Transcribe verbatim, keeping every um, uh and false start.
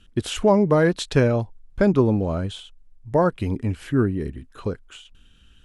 It swung by its tail, pendulum-wise, barking infuriated clicks.